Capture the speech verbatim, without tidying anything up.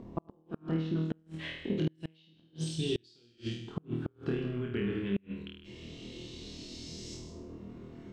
foundation of the implementation? Yeah, so twenty fifteen you would be living in